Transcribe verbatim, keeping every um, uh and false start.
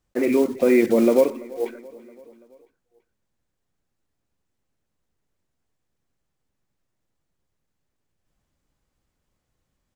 تاني لون طيب ولا برضه؟